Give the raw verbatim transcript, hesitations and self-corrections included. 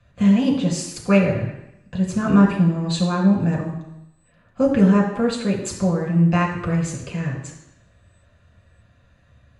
That ain't just square, but it's not my funeral, so I won't meddle. Hope you'll have first-rate sport and back a brace of cats.